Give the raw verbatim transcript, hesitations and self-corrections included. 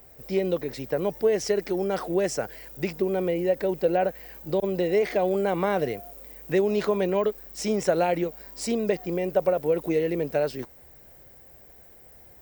Entiendo que exista. No puede ser que una jueza dicte una medida cautelar donde deja a una madre de un hijo menor sin salario, sin vestimenta para poder cuidar y alimentar a su hijo.